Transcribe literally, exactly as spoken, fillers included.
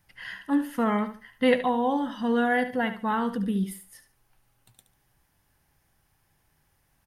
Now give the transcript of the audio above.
On fourth, they all hollered like wild beasts.